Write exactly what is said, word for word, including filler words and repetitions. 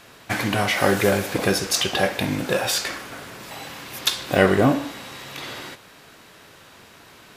Macintosh hard drive because it's detecting the disk. There we go.